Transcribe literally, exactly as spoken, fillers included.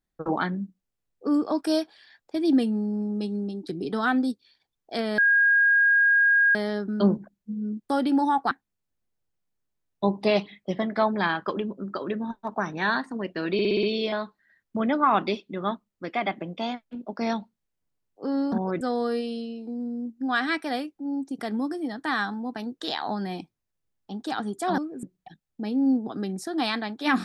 đồ ăn. Ừ, ô kê. Thế thì mình mình mình chuẩn bị đồ ăn đi. Ờ, ừm, Ừ. ừm, tôi đi mua hoa quả. Ok, thế phân công là cậu đi mu- cậu đi mua hoa quả nhá, xong rồi tớ đi ờ, mua nước ngọt đi, được không? Với cả đặt bánh kem, ok không? Ừ, Rồi, rồi, ừm, ngoài hai cái đấy, ừm, thì cần mua cái gì nữa ta? Mua bánh kẹo này. Bánh kẹo thì chắc là mấy bọn mình suốt ngày ăn bánh kẹo.